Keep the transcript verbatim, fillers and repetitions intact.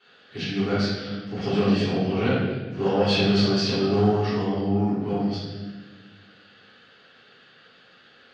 Et chez Novax, pour produire différents projets, il faudra voir si elle veut s'investir dedans, jouer un rôle ou quoi. Bon,